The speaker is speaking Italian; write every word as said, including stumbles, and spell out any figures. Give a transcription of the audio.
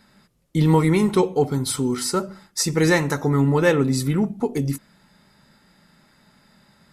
Il movimento open source si presenta come un modello di sviluppo e di